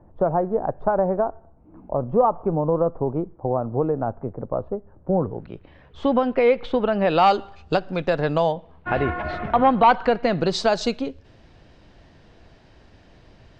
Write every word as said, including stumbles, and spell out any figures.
चढ़ाइए, अच्छा रहेगा और जो आपकी मनोरथ होगी भगवान भोलेनाथ की कृपा से पूर्ण होगी। शुभ अंक का एक, शुभ रंग है लाल, लक मीटर है नौ। हरे कृष्ण। अब हम बात करते हैं वृष राशि की।